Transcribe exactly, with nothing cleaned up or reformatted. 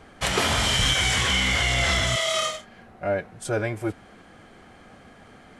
Alright, so I think if we